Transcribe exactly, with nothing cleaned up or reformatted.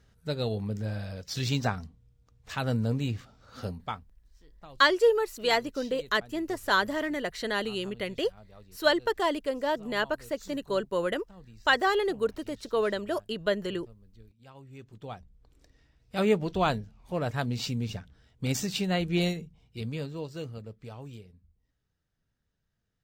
那个我们的执行长他的能力很棒。అల్జీమర్స్ వ్యాధికుండే అత్యంత సాధారణ లక్షణాలు ఏమిటంటే స్వల్పకాలికంగా జ్ఞాపక శక్తిని కోల్పోవడం, పదాలను గుర్తు తెచ్చుకోవడంలో ఇబ్బందులు.